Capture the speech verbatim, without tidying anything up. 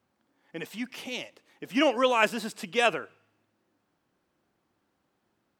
And if you can't, if you don't realize this is together,